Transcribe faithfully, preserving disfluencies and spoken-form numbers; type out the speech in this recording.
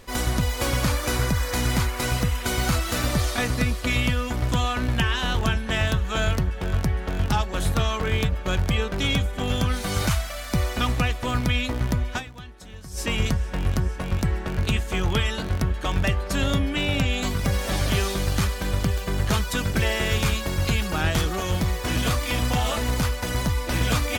I think you for now and never. I was storied but beautiful. Don't cry for me, I want to see. If you will, come back to me. You come to play in my room. Looking for, looking